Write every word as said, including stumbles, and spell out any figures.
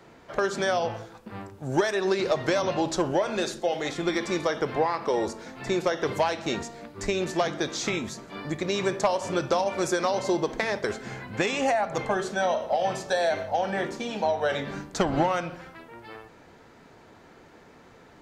Personnel readily available to run this formation. You look at teams like the Broncos, teams like the Vikings, teams like the Chiefs. You can even toss in the Dolphins and also the Panthers. They have the personnel on staff, on their team already to run